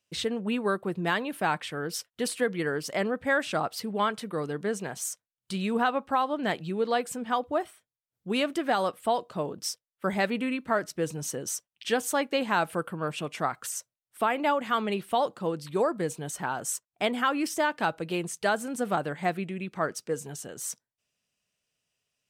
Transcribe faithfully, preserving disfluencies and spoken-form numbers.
We work with manufacturers, distributors, and repair shops who want to grow their business. Do you have a problem that you would like some help with? We have developed fault codes for heavy-duty parts businesses, just like they have for commercial trucks. Find out how many fault codes your business has and how you stack up against dozens of other heavy-duty parts businesses.